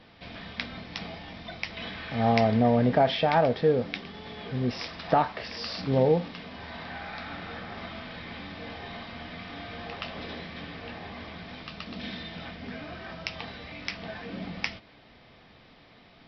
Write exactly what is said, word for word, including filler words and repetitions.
Oh no, and he got shadow too. And he's stuck slow.